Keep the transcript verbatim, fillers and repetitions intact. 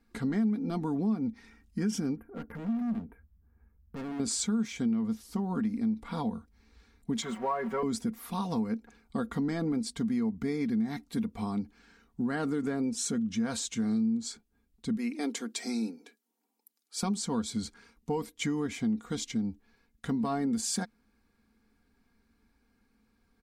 Commandment number one isn't a commandment, but an assertion of authority and power, which is why those that follow it are commandments to be obeyed and acted upon, rather than suggestions to be entertained. Some sources, both Jewish and Christian, combine the second